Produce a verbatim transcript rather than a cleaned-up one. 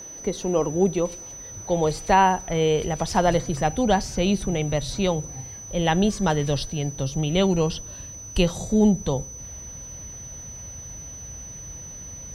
que es un orgullo. Como está eh, la pasada legislatura, se hizo una inversión en la misma de doscientos mil euros, que junto